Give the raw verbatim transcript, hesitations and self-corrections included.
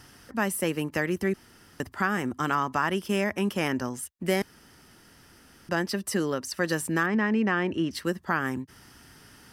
by saving thirty-three percent with Prime on all body care and candles. Then bunch of tulips for just nine ninety-nine each with Prime.